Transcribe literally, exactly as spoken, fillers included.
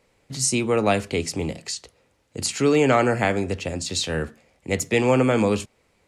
to see where life takes me next. It's truly an honor having the chance to serve, and it's been one of my most